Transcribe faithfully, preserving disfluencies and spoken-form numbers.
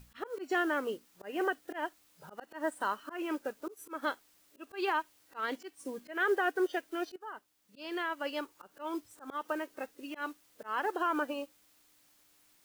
अहं विजानामि, वयमत्र भवतः साहाय्यं कर्तुं स्मः। कृपया काञ्चित् सूचनां दातुं शक्नोषि वा, येन वयम् अकौण्ट् समापनप्रक्रियां प्रारभामहे?